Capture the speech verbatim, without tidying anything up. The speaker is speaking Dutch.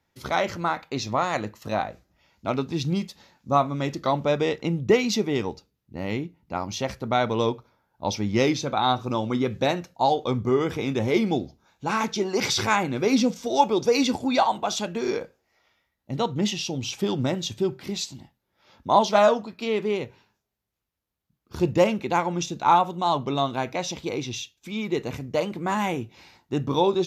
Vrijgemaakt is waarlijk vrij. Nou, dat is niet waar we mee te kampen hebben in deze wereld. Nee, daarom zegt de Bijbel ook, als we Jezus hebben aangenomen, je bent al een burger in de hemel. Laat je licht schijnen, wees een voorbeeld, wees een goede ambassadeur. En dat missen soms veel mensen, veel christenen. Maar als wij elke keer weer gedenken, daarom is het avondmaal ook belangrijk. Hè? Zegt Jezus, vier dit en gedenk mij. Dit brood is